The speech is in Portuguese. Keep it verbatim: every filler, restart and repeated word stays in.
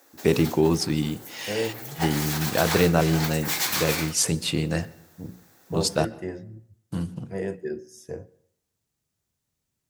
perigoso e, É, e adrenalina deve sentir, né? com Nos dá. certeza. Meu Deus do céu.